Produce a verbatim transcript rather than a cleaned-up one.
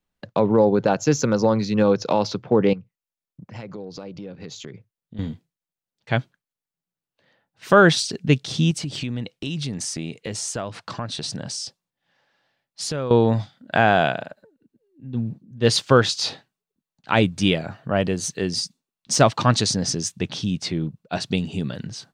a role with that system, as long as you know it's all supporting Hegel's idea of history. Mm. Okay. First, the key to human agency is self-consciousness. So uh, this first idea, right, is is self-consciousness is the key to us being humans,